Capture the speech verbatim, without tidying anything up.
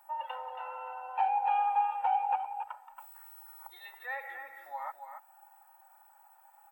Il était une fois